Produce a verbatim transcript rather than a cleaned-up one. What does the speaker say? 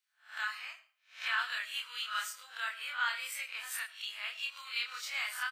है, क्या गढ़ी हुई वस्तु गढ़ने वाले से कह सकती है कि तूने मुझे ऐसा